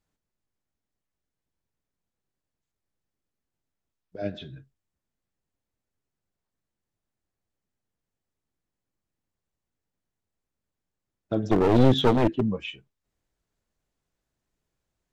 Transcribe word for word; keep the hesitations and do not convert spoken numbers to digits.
Bence de. Tabii tabii. Eylül sonu Ekim başı.